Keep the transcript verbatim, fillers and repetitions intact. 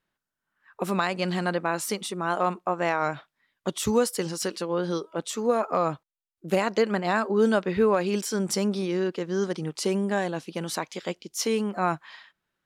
Og for mig igen handler det bare sindssygt meget om at være, at ture stille sig selv til rådighed, og ture og være den man er, uden at behøve at hele tiden tænke i, øh, kan jeg vide hvad de nu tænker, eller fik jeg nu sagt de rigtige ting, og